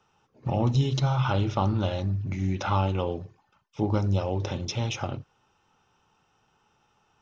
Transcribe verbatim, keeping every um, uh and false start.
我依家喺粉嶺裕泰路，附近有停車場